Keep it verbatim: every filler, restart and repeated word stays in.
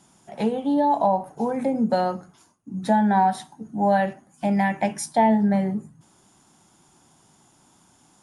The area of Oldenburg, Janosch worked in a textile mill.